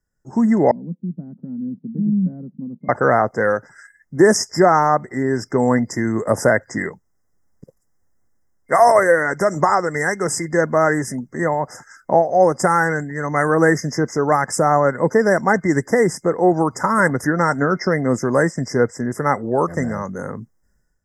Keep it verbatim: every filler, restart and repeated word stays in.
who you are, what your background is, the biggest, mm. baddest motherfucker out there. This job is going to affect you. Oh, yeah, it doesn't bother me. I go see dead bodies and, you know, all, all the time, and, you know, my relationships are rock solid. Okay, that might be the case, but over time, if you're not nurturing those relationships and if you're not working yeah, on them,